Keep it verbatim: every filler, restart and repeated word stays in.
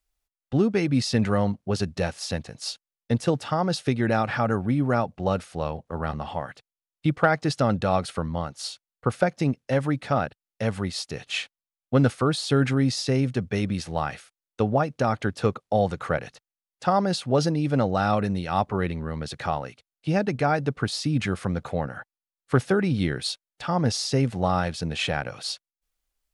Blue baby syndrome was a death sentence, until Thomas figured out how to reroute blood flow around the heart. He practiced on dogs for months, perfecting every cut, every stitch. When the first surgery saved a baby's life, the white doctor took all the credit. Thomas wasn't even allowed in the operating room as a colleague. He had to guide the procedure from the corner. For thirty years, Thomas saved lives in the shadows.